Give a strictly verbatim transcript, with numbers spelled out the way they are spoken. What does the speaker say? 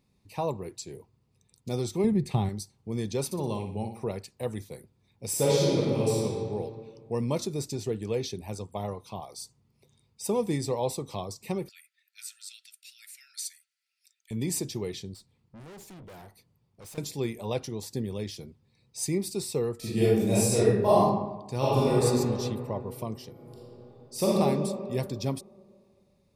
calibrate to. Now, there's going to be times when the adjustment alone won't correct everything, especially in the post-COVID world, where much of this dysregulation has a viral cause. Some of these are also caused chemically as a result of polypharmacy. In these situations, neurofeedback, essentially electrical stimulation, seems to serve to give the necessary bump to help the nervous system achieve proper function. Sometimes you have to jump